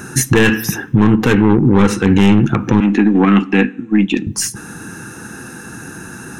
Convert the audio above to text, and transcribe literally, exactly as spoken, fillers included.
his death, Montagu was again appointed one of the regents.